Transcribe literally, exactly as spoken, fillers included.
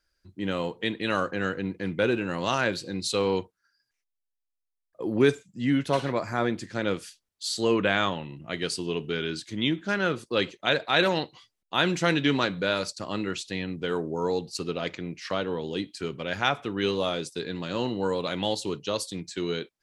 you know, in, in our, in our, in, embedded in our lives. And so with you talking about having to kind of slow down, I guess a little bit is, can you kind of like, I, I don't, I'm trying to do my best to understand their world so that I can try to relate to it. But I have to realize that in my own world, I'm also adjusting to it